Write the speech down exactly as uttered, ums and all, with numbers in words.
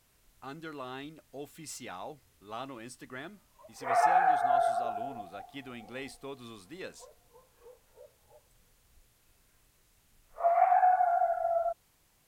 underline oficial lá no Instagram. E se você é um dos nossos alunos aqui do Inglês Todos os Dias,